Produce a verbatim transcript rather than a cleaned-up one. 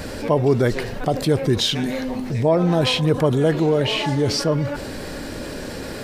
pobudek patriotycznych. Wolność, niepodległość są